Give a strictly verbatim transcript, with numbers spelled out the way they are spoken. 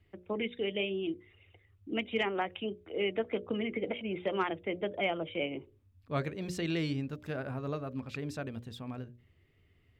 booliisku ay leeyihiin ma jiraan laakiin dadka community-ga dhexdiisa maaragtay dad ayaa la sheegay waa gar imisay leeyihiin dadka hadallada aad maqashay imisa dhimatay Soomaalida